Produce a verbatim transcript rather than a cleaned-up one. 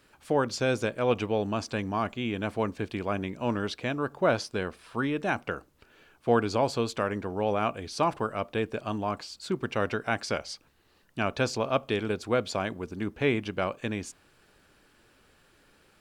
Ford says that eligible Mustang Mach-E and F one fifty Lightning owners can request their free adapter. Ford is also starting to roll out a software update that unlocks supercharger access. Now, Tesla updated its website with a new page about N A C